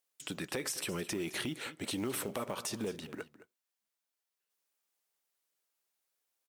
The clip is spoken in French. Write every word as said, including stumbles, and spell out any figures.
des textes qui ont été écrits mais qui ne font pas partie de la Bible.